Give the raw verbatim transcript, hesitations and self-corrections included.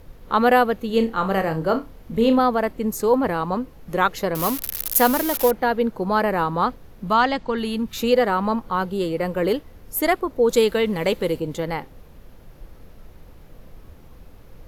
அமராவதியின் அமரரங்கம், பீமாவரத்தின் சோமராமம், திராட்சரமம், சமர்லகோட்டாவின் குமாரராமா, பாலகொல்லியின் க்ஷீரராமம் ஆகிய இடங்களில் சிறப்பு பூஜைகள் நடைபெறுகின்றன.